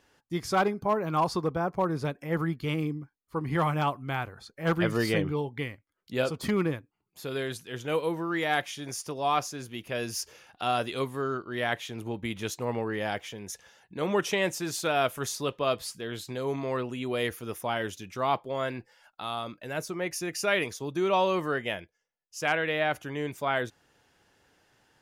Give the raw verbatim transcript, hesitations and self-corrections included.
the exciting part and also the bad part is that every game from here on out matters. Every, every single game. game. Yep. So tune in. So there's there's no overreactions to losses because uh, the overreactions will be just normal reactions. No more chances uh, for slip-ups. There's no more leeway for the Flyers to drop one. Um, and that's what makes it exciting. So we'll do it all over again. Saturday afternoon, Flyers.